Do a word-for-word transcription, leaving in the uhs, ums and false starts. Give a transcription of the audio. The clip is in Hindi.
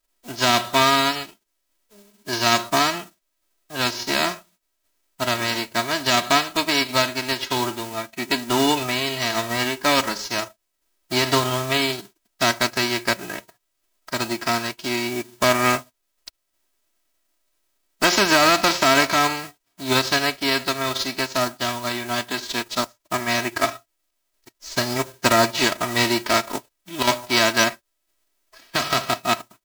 जापान जापान रसिया और अमेरिका। मैं जापान को भी एक बार के लिए छोड़ दूंगा क्योंकि दो मेन है, अमेरिका और रसिया, ये दोनों में ही ताकत है ये करने कर दिखाने की। पर वैसे ज्यादातर सारे काम यूएसए ने किए तो मैं उसी के साथ जाऊंगा, यूनाइटेड स्टेट्स ऑफ अमेरिका, संयुक्त राज्य अमेरिका को लॉक किया जाए।